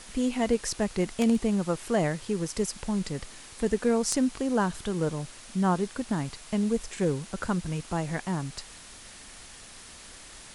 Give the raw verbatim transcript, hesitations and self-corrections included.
If he had expected anything of a flare, he was disappointed, for the girl simply laughed a little, nodded good night, and withdrew, accompanied by her aunt.